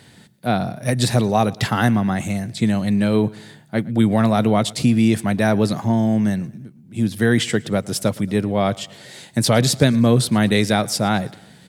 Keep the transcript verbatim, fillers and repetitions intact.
uh, I just had a lot of time on my hands, you know, and no, I, we weren't allowed to watch T V if my dad wasn't home, and he was very strict about the stuff we did watch. And so I just spent most of my days outside.